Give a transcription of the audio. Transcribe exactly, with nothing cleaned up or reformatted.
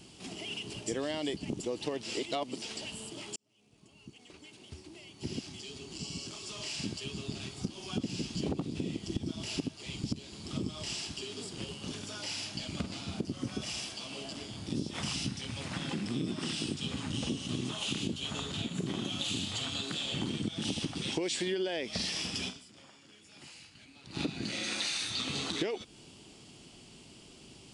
Get around it. Go towards it. Push with your legs. Go.